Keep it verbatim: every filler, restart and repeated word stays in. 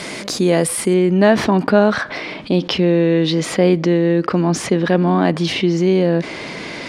qui est assez neuf encore et que j'essaye de commencer vraiment à diffuser